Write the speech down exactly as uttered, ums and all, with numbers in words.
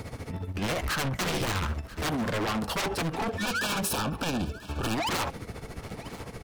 และทำตัวอย่างต้องระวังโทษจำคุกไม่เกินสามปีหรือปรับ